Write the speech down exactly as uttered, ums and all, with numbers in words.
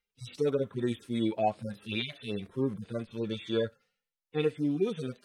He's still going to produce for you offensively and improve defensively this year. And if you lose him, it's